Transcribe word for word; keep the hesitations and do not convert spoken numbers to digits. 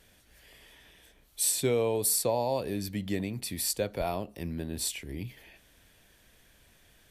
So Saul is beginning to step out in ministry.